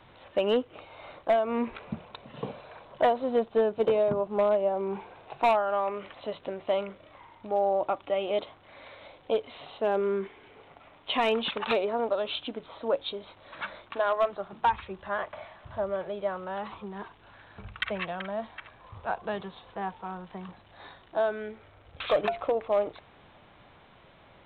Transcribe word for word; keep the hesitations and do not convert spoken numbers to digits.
thingy. Um, uh, this is just a video of my um, fire alarm system thing, more updated. It's um, changed completely. It hasn't got those stupid switches. Now it runs off a battery pack permanently down there, in that thing down there. That they're just there for other things. Um, it's got these cool points.